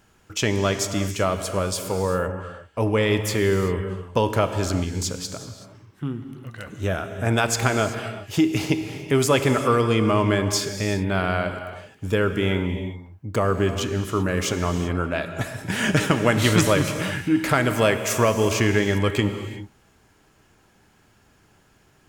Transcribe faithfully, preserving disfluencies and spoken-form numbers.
like Steve Jobs was for a way to bulk up his immune system. Hmm. Okay. Yeah, and that's kind of he, he. It was like an early moment in uh, there being garbage information on the internet when he was like kind of like troubleshooting and looking